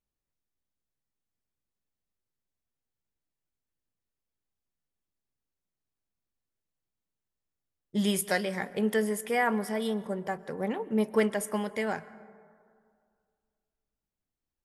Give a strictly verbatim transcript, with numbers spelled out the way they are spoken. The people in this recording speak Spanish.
Listo, Aleja. Entonces quedamos ahí en contacto. Bueno, me cuentas cómo te va.